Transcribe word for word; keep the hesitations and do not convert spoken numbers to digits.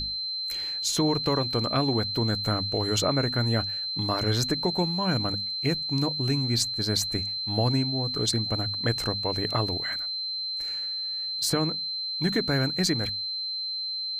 Suur-Toronton alue tunnetaan Pohjois-Amerikan ja mahdollisesti koko maailman etnolingvistisesti monimuotoisimpana metropolialueena. Se on nykypäivän esimerkki